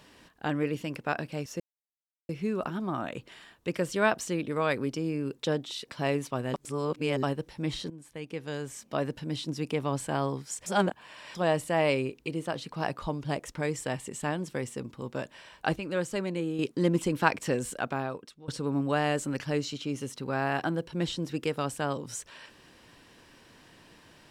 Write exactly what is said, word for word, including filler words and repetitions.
and really think about, okay, so who am I? Because you're absolutely right. We do judge clothes by their muzzle, by the permissions they give us, by the permissions we give ourselves. And that's why I say it is actually quite a complex process. It sounds very simple, but I think there are so many limiting factors about what a woman wears and the clothes she chooses to wear and the permissions we give ourselves.